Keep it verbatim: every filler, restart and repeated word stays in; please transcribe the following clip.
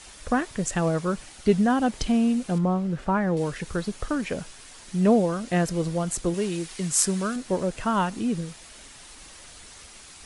Practice, however, did not obtain among the fire worshippers of Persia, nor, as was once believed, in Sumer or Akkad either.